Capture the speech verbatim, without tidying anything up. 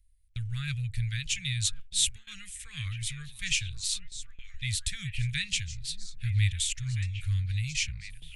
The rival convention is spawn of frogs or of fishes. These two conventions have made a strong combination.